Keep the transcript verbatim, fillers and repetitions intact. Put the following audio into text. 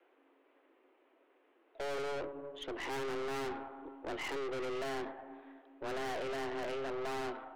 قولوا سبحان الله والحمد لله ولا إله إلا الله